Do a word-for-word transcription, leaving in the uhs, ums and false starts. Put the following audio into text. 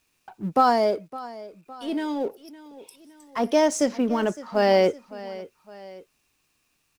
But, you know, I guess if we wanna put